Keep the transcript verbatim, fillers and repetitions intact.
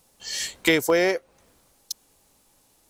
que fue